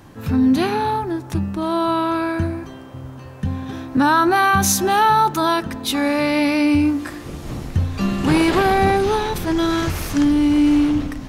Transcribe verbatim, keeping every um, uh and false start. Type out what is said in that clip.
From down at the bar, my mouth smelled like a drink. We were laughing, I think.